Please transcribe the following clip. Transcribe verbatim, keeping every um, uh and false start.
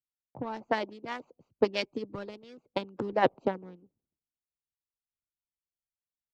Quesadillas, spaghetti bolognese, and gulab jamun.